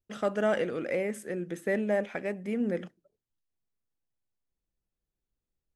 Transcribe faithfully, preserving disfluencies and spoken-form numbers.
الخضراء، القلقاس، البسلة، الحاجات دي من ال...